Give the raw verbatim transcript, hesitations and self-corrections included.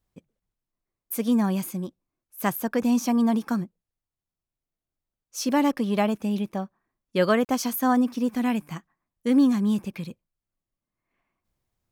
次のお休み、早速電車に乗り込む。しばらく揺られていると、汚れた車窓に切り取られた海が見えてくる。